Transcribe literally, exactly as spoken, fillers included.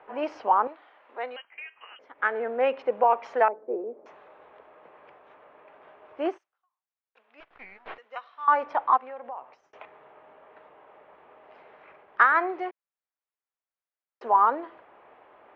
this one, when you and you make the box like this, this is the height of your box. And this one,